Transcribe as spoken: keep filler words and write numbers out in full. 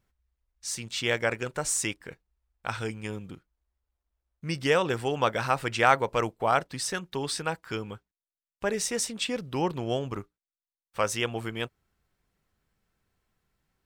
Sentia a garganta seca, arranhando. Miguel levou uma garrafa de água para o quarto e sentou-se na cama. Parecia sentir dor no ombro. Fazia movimento